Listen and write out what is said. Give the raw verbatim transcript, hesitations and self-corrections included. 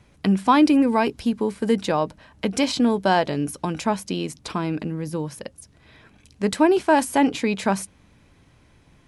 and finding the right people for the job additional burdens on trustees' time and resources. The twenty-first century trust